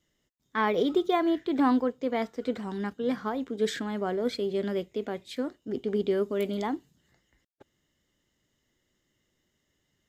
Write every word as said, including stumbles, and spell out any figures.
আর এইদিকে আমি একটু ঢং করতে ব্যস্ত, একটু ঢং না করলে হয় পুজোর সময় বলো, সেই জন্য দেখতেই পাচ্ছ একটু ভিডিও করে নিলাম।